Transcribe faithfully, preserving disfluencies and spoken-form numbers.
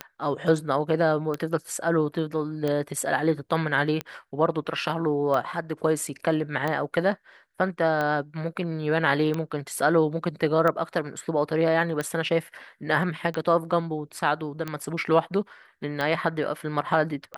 او حزن او كده، م- تفضل تساله وتفضل تسال عليه تطمن عليه، وبرضه ترشح له حد كويس يتكلم معاه او كده. فانت ممكن يبان عليه، ممكن تساله، ممكن تجرب اكتر من اسلوب او طريقه يعني. بس انا شايف ان اهم حاجه تقف جنبه وتساعده، وده ما تسيبوش لوحده، لان اي حد يبقى في المرحله دي